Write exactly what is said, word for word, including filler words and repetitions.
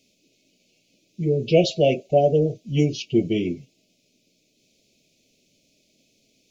You're just like Father used to be.